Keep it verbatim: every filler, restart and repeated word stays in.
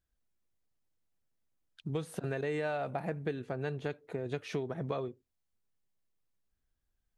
بص انا ليا بحب الفنان جاك جاك شو، بحبه قوي.